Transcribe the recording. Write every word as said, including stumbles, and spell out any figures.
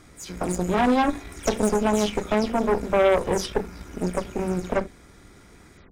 Zowania, potem zowania się kończą, bo, bo takim